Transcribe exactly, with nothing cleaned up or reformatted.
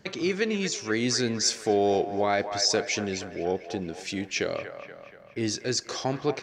Like, even his reasons for why perception is warped in the future is as complicated